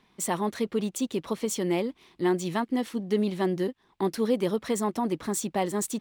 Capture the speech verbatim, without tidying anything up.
Sa rentrée politique et professionnelle, lundi vingt-neuf août deux mille vingt-deux, entouré des représentants des principales institutions